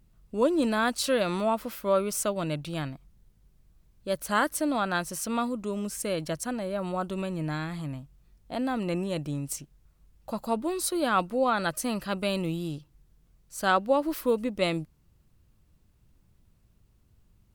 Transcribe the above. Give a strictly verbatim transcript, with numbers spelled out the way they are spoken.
Wɔn nyinaa kyeree mmoa foforɔ resɛ wɔn aduane. Yɛtaa te no anansesɛm ahodoɔ mu sɛ gyata na ɛyɛ mmoadoma nyinaa hene, ɛnam n'ani ɛden nti. Kɔkɔbo nso yɛ aboa a n'atenka bɛn no yie. Sɛ aboa foforɔ bi bɛn